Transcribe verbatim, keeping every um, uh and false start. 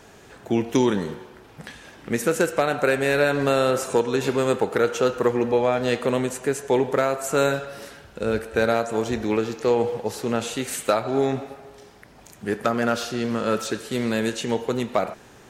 Kulturní. My jsme se s panem premiérem shodli, že budeme pokračovat prohlubování ekonomické spolupráce, která tvoří důležitou osu našich vztahů. Vietnam je naším třetím největším obchodním partnerem.